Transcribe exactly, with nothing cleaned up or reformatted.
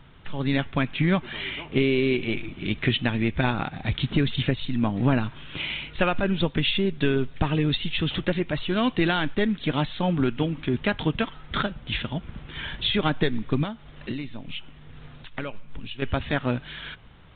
extraordinaire pointure et, et, et que je n'arrivais pas à quitter aussi facilement. Voilà. Ça ne va pas nous empêcher de parler aussi de choses tout à fait passionnantes. Et là, un thème qui rassemble donc quatre auteurs très différents sur un thème commun, les anges. Alors, je ne vais pas faire... Euh,